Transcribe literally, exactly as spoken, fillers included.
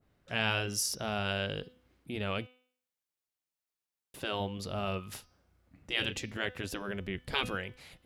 as uh, you know, films of the other two directors that we're going to be covering.